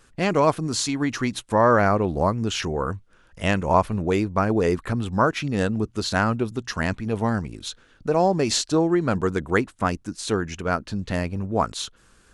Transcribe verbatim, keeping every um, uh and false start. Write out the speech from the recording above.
and often the sea retreats far out along the shore, and often wave by wave comes marching in with the sound of the tramping of armies, that all may still remember the great fight that surged about Tintaggon once,